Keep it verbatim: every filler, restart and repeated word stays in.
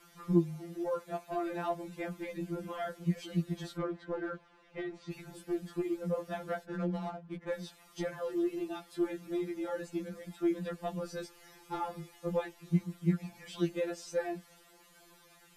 who worked up on an album campaign that you admire. Usually you can just go to Twitter and see who's been tweeting about that record a lot, because generally leading up to it, maybe the artist even retweeted their publicist. Um, but you, you can usually get a sense